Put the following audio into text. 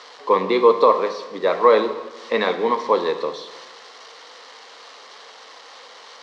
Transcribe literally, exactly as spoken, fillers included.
con Diego Torres Villarroel en algunos folletos.